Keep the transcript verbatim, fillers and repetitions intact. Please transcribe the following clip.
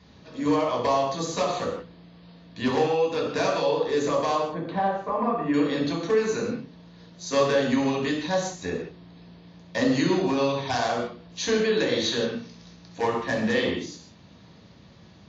You are about to suffer. Behold, the devil is about to cast some of you into prison, so that you will be tested, and you will have tribulation for ten days.